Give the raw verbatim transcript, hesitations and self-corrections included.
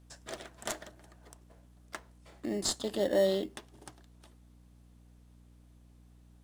and stick it right